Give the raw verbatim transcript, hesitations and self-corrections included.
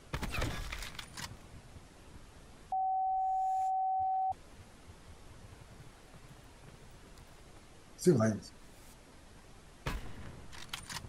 Silêncio.